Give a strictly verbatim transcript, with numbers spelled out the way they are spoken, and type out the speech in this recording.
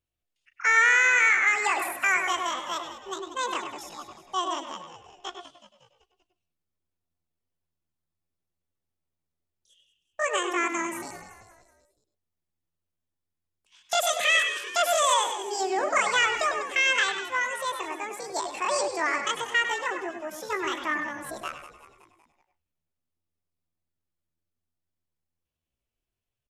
啊啊有哦对对对，那那种不行，对对对对对，不能抓东西，就是它，就是你如果要用它来装些什么东西也可以装，但是它的用途不是用来装东西的。